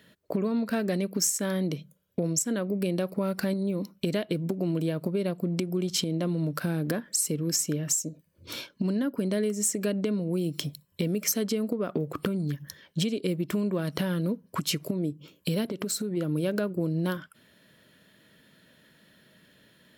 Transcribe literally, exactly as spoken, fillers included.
Ku Lwomukaaga ne ku Ssande omusana gugenda kwaka nnyo era ebbugumu lyakubeera ku diguli kyenda mu mukaaga Celsius. Mu nnaku endala ezisigadde mu wiiki emikisa gy'enkuba okutonnya giri ebitundu ataano ku kikumi era tetusuubira muyaga gwonna.